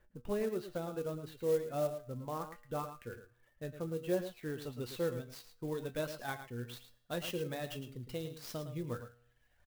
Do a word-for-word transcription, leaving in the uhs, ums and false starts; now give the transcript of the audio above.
The play was founded on the story of the Mock Doctor, and from the gestures of the servants, who were the best actors, I should imagine contained some humor.